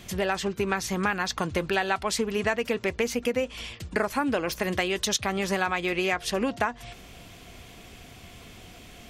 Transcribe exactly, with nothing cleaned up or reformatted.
de las últimas semanas contemplan la posibilidad de que el P P se quede rozando los treinta y ocho escaños de la mayoría absoluta